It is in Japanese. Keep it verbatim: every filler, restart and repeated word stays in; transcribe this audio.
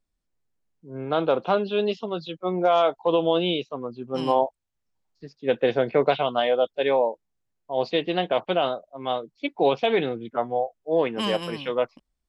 なんだろう、単純にその自分が子供にその自うん。分の知識だったり、その教科書の内容だったりを、まあ教えてなんか普段、まあ結構おしゃべりの時間も多いので、やっぱりうんうん。小学生。